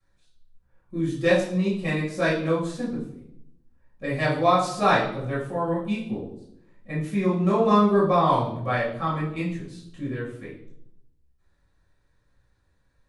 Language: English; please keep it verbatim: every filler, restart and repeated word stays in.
whose destiny can excite no sympathy. They have lost sight of their former equals and feel no longer bound by a common interest to their fate.